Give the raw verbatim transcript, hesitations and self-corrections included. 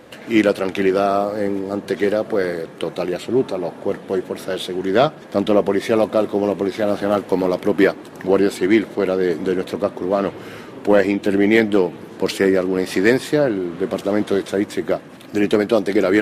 Y la tranquilidad en Antequera, pues total y absoluta. Los cuerpos y fuerzas de seguridad, tanto la Policía Local como la Policía Nacional, como la propia Guardia Civil fuera de, de nuestro casco urbano, pues interviniendo por si hay alguna incidencia. El Departamento de Estadística del Ayuntamiento de Antequera abierto